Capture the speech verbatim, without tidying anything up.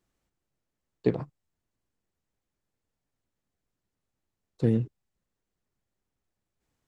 对吧？对。